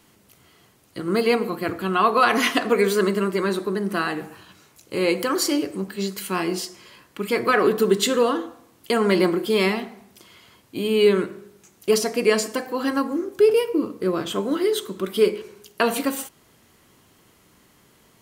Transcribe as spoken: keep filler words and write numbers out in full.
Eu não me lembro qual era o canal agora, porque justamente não tem mais o comentário. É, então não sei como que a gente faz, porque agora o YouTube tirou, eu não me lembro quem é, e essa criança está correndo algum perigo, eu acho, algum risco, porque ela fica...